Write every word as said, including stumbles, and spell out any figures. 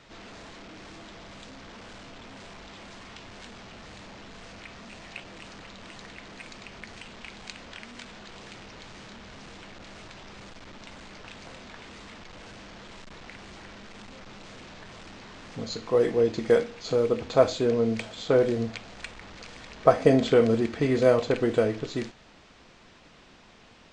That's a great way to get uh, the potassium and sodium back into him that he pees out every day, because he